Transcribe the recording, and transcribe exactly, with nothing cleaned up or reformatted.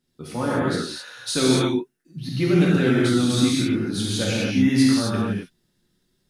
the fires. So, given that there is no secret that this recession is kind of